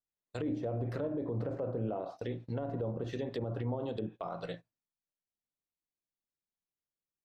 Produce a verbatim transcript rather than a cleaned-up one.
Richard crebbe con tre fratellastri nati da un precedente matrimonio del padre.